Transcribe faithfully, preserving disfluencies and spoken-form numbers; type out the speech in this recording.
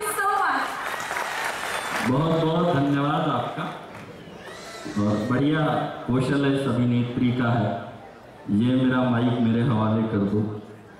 so much. बहुत बहुत धन्यवाद आपका। और बढ़िया कौशल है अभिनेत्री का है। ये मेरा माइक मेरे हवाले कर दो।